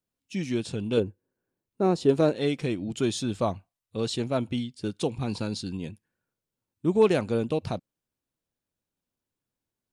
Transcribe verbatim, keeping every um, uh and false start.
拒绝承认，那嫌犯 A 可以无罪释放，而嫌犯 B 则重判三十年。如果两个人都坦